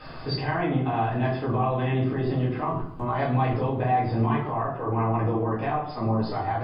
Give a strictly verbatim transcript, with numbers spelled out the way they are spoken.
Just carrying uh, an extra bottle of antifreeze in your trunk. I have my go bags in my car for when I want to go work out somewhere, so I have